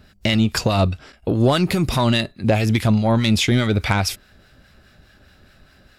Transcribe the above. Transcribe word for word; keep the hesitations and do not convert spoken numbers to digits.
any club. One component that has become more mainstream over the past